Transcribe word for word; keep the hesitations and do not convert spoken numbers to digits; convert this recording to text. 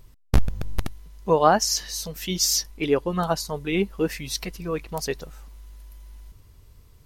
Horace, son fils et les Romains rassemblés refusent catégoriquement cette offre.